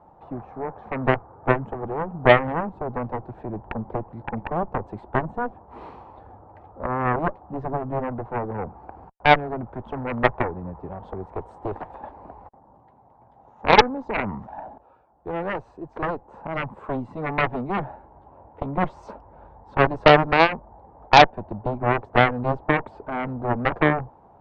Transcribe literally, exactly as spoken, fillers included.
huge rocks from that bench over there down here, so I don't have to fill it completely with concrete. That's expensive. Uh, yeah, these are going to do them before I go home. And we're going to put some more metal in it, you know, so it gets stiff. Follow me some. Yeah, yes, it's late and I'm freezing on my finger, fingers. So I decided now I put the big rocks down in this box and the metal